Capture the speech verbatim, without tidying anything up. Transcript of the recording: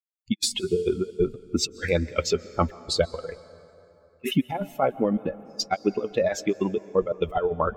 used to the, the, the silver handcuffs of a comfortable salary. If you have five more minutes, I would love to ask you a little bit more about the viral marketing